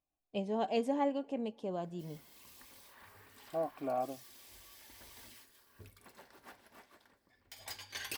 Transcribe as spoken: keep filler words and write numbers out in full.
Eso eso es algo que me quedó a Jimmy. Oh, claro.